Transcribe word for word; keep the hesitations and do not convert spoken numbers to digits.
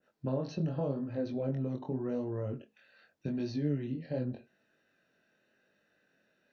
Mountain Home has one local railroad, the Missouri and